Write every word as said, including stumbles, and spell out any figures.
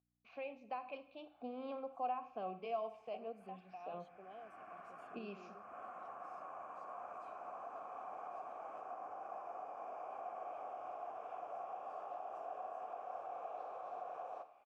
Friends dá aquele quentinho no coração. The Office, é, meu Deus do céu. Né? Essa parte assim, isso.